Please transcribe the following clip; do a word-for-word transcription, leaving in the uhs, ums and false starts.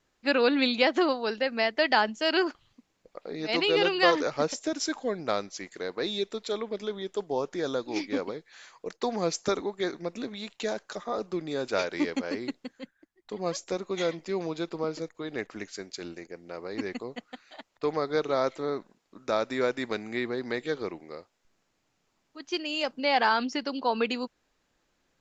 को रोल मिल गया तो वो बोलते हैं मैं तो डांसर हूँ। ये मैं तो नहीं गलत करूंगा। बात है, हस्तर से कौन डांस सीख रहा है भाई, ये तो चलो मतलब ये तो बहुत ही अलग हो गया भाई। और तुम हस्तर को कै- मतलब ये क्या, कहाँ दुनिया जा रही है भाई। तुम अस्तर को जानती हो, मुझे तुम्हारे साथ कोई नेटफ्लिक्स एंड चिल नहीं करना भाई, देखो। तुम अगर रात में दादी वादी बन गई भाई, मैं क्या करूंगा। कुछ नहीं, अपने आराम से तुम कॉमेडी